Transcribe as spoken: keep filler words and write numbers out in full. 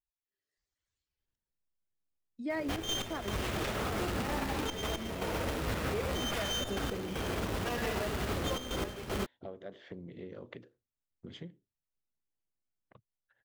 E aí, cara, او اتقال في فيلم ايه او كده. ماشي.